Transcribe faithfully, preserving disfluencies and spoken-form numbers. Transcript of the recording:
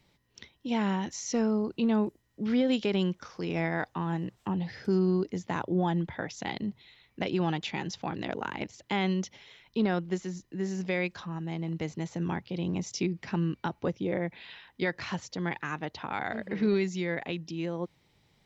Yeah, so, you know, really getting clear on on who is that one person that you want to transform their lives. And, you know, this is this is very common in business and marketing, is to come up with your your customer avatar, mm-hmm. who is your ideal